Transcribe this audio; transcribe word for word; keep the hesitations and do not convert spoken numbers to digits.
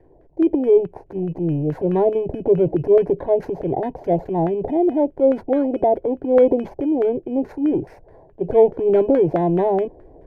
D B H D D is reminding people that the Georgia Crisis and Access Line can help those worried about opioid and stimulant misuse. The toll-free number is online.